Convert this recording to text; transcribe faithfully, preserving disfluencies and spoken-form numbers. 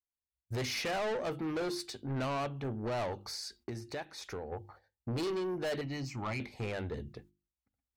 The shell of most knobbed whelks is dextral, meaning that it is right-handed.